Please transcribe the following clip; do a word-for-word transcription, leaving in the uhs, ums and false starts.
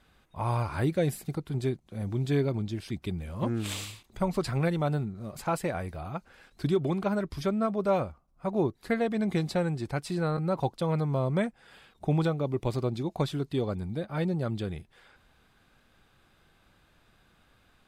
아, 아이가 있으니까 또 이제 문제가 문제일 수 있겠네요. 음. 평소 장난이 많은 사 세 아이가 드디어 뭔가 하나를 부셨나 보다 하고 텔레비는 괜찮은지 다치진 않았나 걱정하는 마음에 고무장갑을 벗어던지고 거실로 뛰어갔는데 아이는 얌전히